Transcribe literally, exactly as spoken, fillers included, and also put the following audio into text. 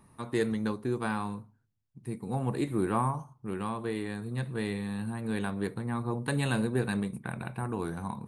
Vào tiền mình đầu tư vào thì cũng có một ít rủi ro rủi ro về thứ nhất về hai người làm việc với nhau không, tất nhiên là cái việc này mình đã đã trao đổi với họ